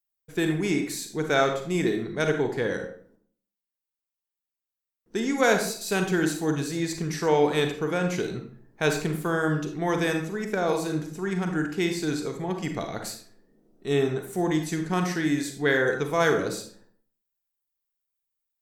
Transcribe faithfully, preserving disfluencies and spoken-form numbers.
within weeks without needing medical care. The U S Centers for Disease Control and Prevention has confirmed more than three thousand three hundred cases of monkeypox in forty-two countries where the virus